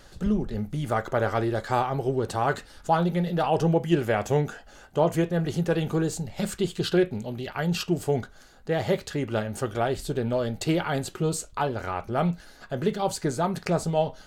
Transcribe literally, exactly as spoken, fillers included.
Blut im Biwak bei der Rallye Dakar am Ruhetag, vor allen Dingen in der Automobilwertung. Dort wird nämlich hinter den Kulissen heftig gestritten um die Einstufung der Hecktriebler im Vergleich zu den neuen T eins Plus Allradlern. Ein Blick aufs Gesamtklassement